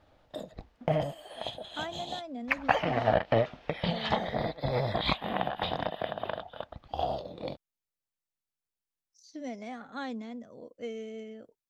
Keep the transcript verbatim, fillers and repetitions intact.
Aynen aynen ne güzel. Süvene aynen o, eee